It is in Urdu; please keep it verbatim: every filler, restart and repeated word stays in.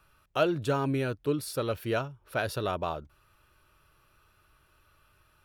الجامعۃ السلفیہ فیصل آباد